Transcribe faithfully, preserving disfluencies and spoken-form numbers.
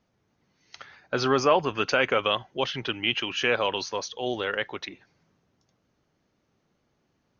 As a result of the takeover, Washington Mutual shareholders lost all their equity.